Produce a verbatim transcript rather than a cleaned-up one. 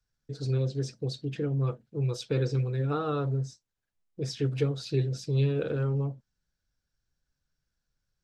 né? Às vezes você conseguir tirar uma, umas férias remuneradas, esse tipo de auxílio, assim, é, é uma